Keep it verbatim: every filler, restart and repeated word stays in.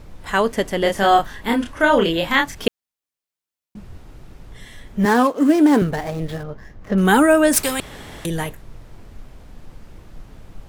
pouted a little, and Crowley had kissed. Now remember, Angel, tomorrow is going to be like